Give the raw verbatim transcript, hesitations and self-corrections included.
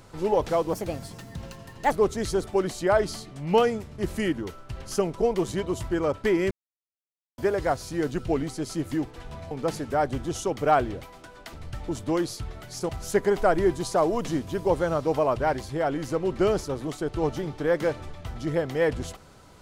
no local do acidente. As notícias policiais, mãe e filho são conduzidos pela P M, Delegacia de Polícia Civil da cidade de Sobralha. Os dois são Secretaria de Saúde de Governador Valadares realiza mudanças no setor de entrega de remédios